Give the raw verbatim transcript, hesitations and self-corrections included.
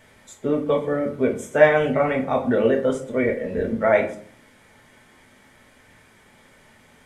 Stood covered with sand, running up the little street in the bright